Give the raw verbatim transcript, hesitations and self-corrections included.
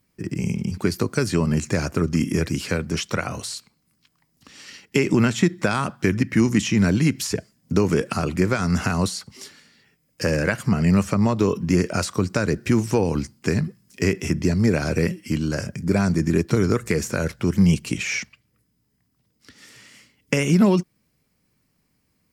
in questa occasione il teatro di Richard Strauss. E una città per di più vicina a Lipsia, dove al Gewandhaus eh, Rachmaninoff fa modo di ascoltare più volte e, e di ammirare il grande direttore d'orchestra Arthur Nikisch. E inoltre